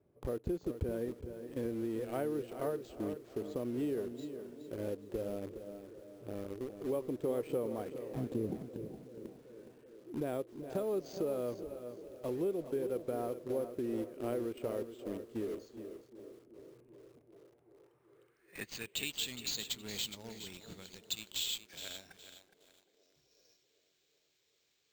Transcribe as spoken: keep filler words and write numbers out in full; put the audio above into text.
participate in the Irish Arts Week for some years. And uh, uh, welcome to our show, Mike. Thank you. Now, tell us uh, a little bit about what the Irish Arts Week is. It's a teaching situation all week where they teach uh,